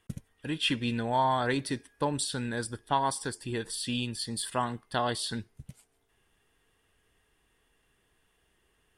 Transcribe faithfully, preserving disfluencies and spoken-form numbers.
Richie Benaud rated Thompson as the fastest he had seen since Frank Tyson.